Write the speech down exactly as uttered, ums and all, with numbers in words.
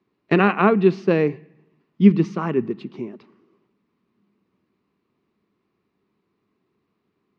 And I, I would just say, you've decided that you can't.